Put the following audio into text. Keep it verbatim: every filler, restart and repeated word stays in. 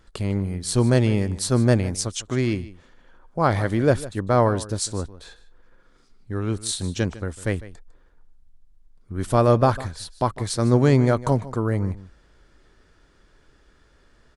King, so many and so many in such glee, why have ye left your bowers desolate, your lutes and gentler fate? We follow Bacchus, Bacchus on the wing, a conquering.